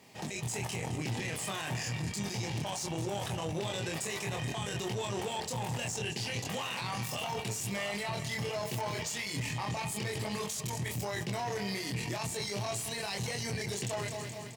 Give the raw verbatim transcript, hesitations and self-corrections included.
Hey, take care, we've been fine. We do the impossible, walking on water, then taking a part of the water, walked on blessed to drink wine. I'm focused, man, y'all give it up for a G. I'm about to make them look stupid for ignoring me. Y'all say you hustling, I hear you niggas story.